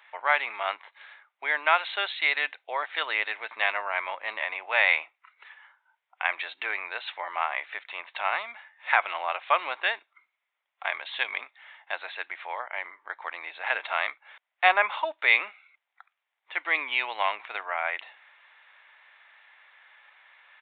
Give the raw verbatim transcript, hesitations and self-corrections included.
Writing Month, we are not associated or affiliated with NaNoWriMo in any way. I'm just doing this for my fifteenth time, having a lot of fun with it. I'm assuming, as I said before, I'm recording these ahead of time, and I'm hoping to bring you along for the ride.